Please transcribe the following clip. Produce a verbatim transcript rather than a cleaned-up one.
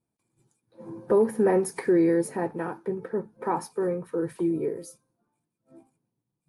Both men's careers had not been pr- prospering for a few years.